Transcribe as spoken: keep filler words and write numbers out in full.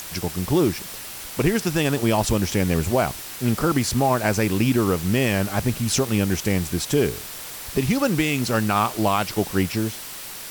logical conclusions. But here's the thing I think we also understand there as well. And Kirby Smart, as a leader of men, I think he certainly understands this too. That human beings are not logical creatures.